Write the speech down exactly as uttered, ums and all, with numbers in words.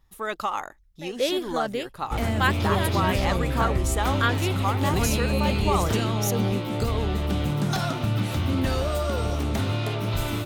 for a car. You should love your car. That's why every car we sell is CarMax certified quality, so you can go.